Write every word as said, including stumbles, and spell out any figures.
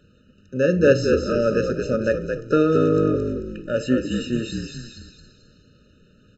And then there's a uh, there's a connector as you, you, you